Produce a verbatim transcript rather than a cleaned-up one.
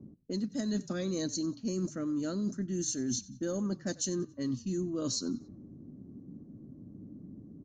Independent financing came from young producers Bill McCutcheon and Hugh Wilson.